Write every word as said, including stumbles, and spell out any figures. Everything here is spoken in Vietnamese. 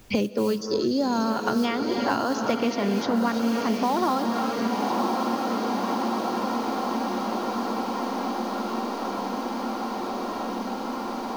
Thì tôi chỉ uh, ở ngắn ở staycation xung quanh thành phố thôi.